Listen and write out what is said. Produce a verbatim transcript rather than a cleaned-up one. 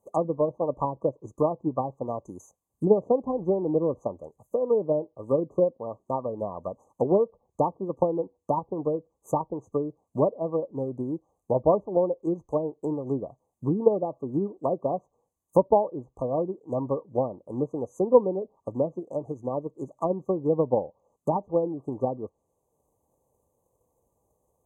of the Barcelona podcast is brought to you by Fanatiz. You know, sometimes you're in the middle of something, a family event, a road trip, well, not right now, but a work, doctor's appointment, bathroom break, shopping spree, whatever it may be, while Barcelona is playing in the Liga. We know that for you, like us, football is priority number one, and missing a single minute of Messi and his magic is unforgivable. That's when you can grab your